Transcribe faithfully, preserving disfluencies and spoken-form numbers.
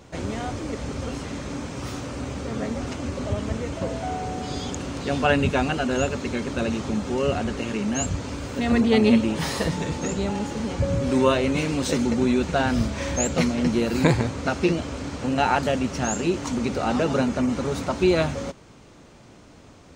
Yang paling dikangen adalah ketika kita lagi kumpul ada Teh Rina sama dia nih. Dia musuhnya. Dua ini musuh bebuyutan kayak Tom and Jerry, tapi nggak ada dicari, begitu ada berantem terus. Tapi ya